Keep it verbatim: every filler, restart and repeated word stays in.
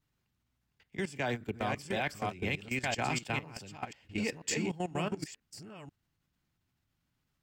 Here's a guy who could bounce back for the Yankees, Josh Donaldson. He hit two home runs.